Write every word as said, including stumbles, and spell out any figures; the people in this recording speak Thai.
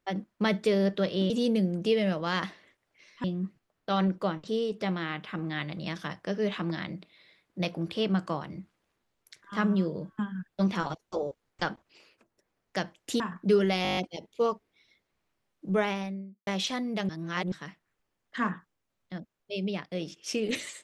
มามาเจอตัวเองที่หนึ่งที่เป็นแบบว่าเองตอนก่อนที่จะมาทำงานอันเนี้ยค่ะ ก็คือทำงานในกรุงเทพมาก่อนอ๋อทำอยู่ตรงแถวอโศกกับกับที่ค่ะดูแลแบบพวกแบรนด์แฟชั่นดังๆค่ะค่ะเออไม่ไม่อยากเอ่ยชื่อ